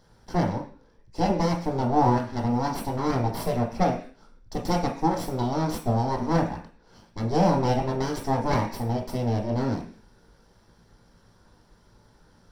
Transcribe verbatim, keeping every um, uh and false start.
Colonel, came back from the war having lost an arm at Cedar Creek to take a course in the law school at Harvard, and Yale made him a Master of Arts in eighteen eighty-nine.